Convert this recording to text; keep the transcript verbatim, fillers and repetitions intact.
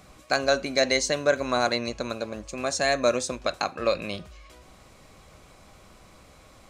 tanggal tiga Desember kemarin nih teman-teman. Cuma saya baru sempat upload nih.